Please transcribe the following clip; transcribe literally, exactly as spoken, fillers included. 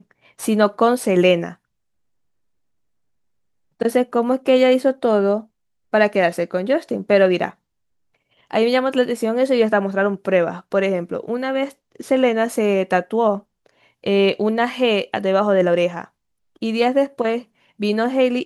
sino con Selena. Entonces, ¿cómo es que ella hizo todo para quedarse con Justin? Pero dirá, ahí me llamó la atención eso y hasta mostraron pruebas. Por ejemplo, una vez Selena se tatuó eh, una G debajo de la oreja y días después vino Hailey